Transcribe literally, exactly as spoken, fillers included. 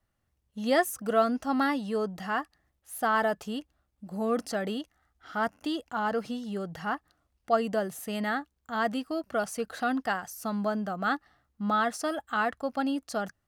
यस ग्रन्थमा योद्धा, सारथी, घोडचढी, हात्ती आरोही योद्धा, पैदल सेना, आदिको प्रशिक्षणका सम्बन्धमा मार्सल आर्टको पनि चर्चा